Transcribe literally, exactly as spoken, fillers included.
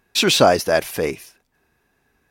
Exercise that faith.